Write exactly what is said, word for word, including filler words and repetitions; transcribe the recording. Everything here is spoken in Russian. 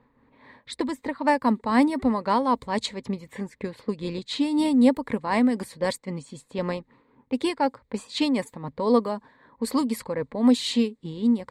чтобы страховая компания помогала оплачивать медицинские услуги и лечение, не покрываемые государственной системой, такие как посещение стоматолога, услуги скорой помощи и некоторые